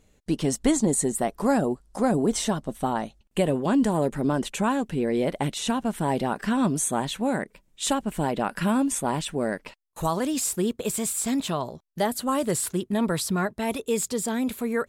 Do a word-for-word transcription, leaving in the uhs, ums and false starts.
Because businesses that grow, grow with Shopify. Get a one dollar per month trial period at shopify.com slash work. Shopify.com slash work. Quality sleep is essential. That's why the Sleep Number Smart Bed is designed for your